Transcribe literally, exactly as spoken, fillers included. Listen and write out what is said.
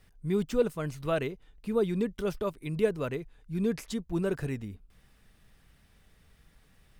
Mutual फंड्सद्वारे किंवा unit trust of इंडियाद्वारे युनिट्सची पुनर्खरेदी.